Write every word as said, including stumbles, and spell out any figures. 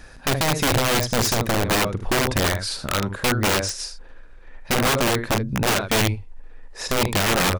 I fancy it always been something about the poll tax on Kurguests, and whether it could not be sneaked out of